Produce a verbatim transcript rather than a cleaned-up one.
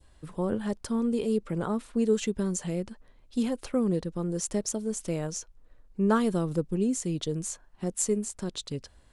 Gevrol had torn the apron off Widow Chupin's head. He had thrown it upon the steps of the stairs. Neither of the police agents had since touched it.